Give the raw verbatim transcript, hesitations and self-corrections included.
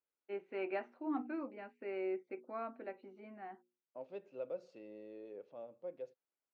Et c'est gastro un peu ou bien c'est c'est quoi un peu la cuisine? En fait, là-bas, c'est. Enfin, pas gastro.